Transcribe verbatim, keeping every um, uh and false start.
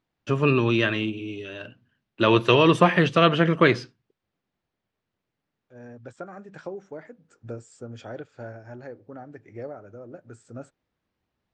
اشوف انه يعني آه، لو اتسوق له صح يشتغل بشكل كويس. آه، بس انا عندي تخوف واحد، بس مش عارف ه- هل هيكون عندك اجابه على ده ولا لا. بس مثلا